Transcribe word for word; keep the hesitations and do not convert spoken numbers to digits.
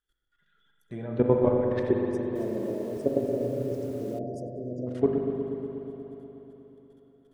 लेकिन अब देखो गवर्नमेंट डिस्ट्रीब्यूशन ऐसा फुट